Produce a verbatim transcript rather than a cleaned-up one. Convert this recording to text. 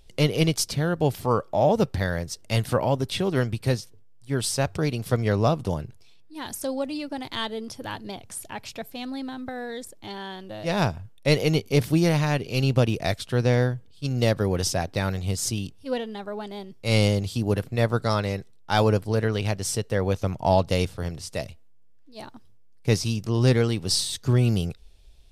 And and it's terrible for all the parents and for all the children because you're separating from your loved one. Yeah. So what are you going to add into that mix? Extra family members and... Uh, yeah. And, and if we had had anybody extra there, he never would have sat down in his seat. He would have never went in. And he would have never gone in. I would have literally had to sit there with him all day for him to stay. Yeah. Because he literally was screaming